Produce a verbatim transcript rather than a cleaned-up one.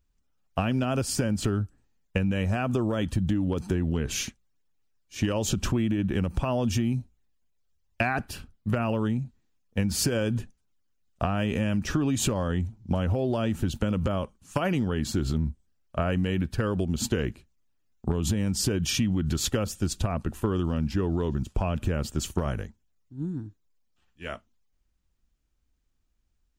I'm not a censor, and they have the right to do what they wish. She also tweeted an apology at Valerie and said, I am truly sorry. My whole life has been about fighting racism. I made a terrible mistake. Roseanne said she would discuss this topic further on Joe Rogan's podcast this Friday. Mm. Yeah.